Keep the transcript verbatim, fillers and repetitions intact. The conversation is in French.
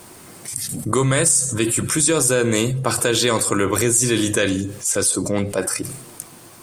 Gomes vécut plusieurs années partagées entre le Brésil et l'Italie, sa seconde patrie.